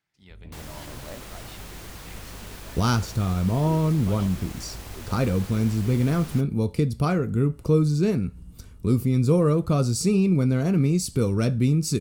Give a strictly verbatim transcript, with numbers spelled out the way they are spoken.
Last time on One Piece. Kaido plans his big announcement while Kid's pirate group closes in. Luffy and Zoro cause a scene when their enemies spill red bean soup.